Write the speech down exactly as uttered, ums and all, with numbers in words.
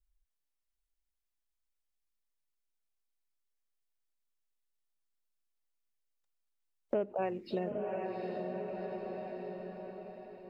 Total, claro.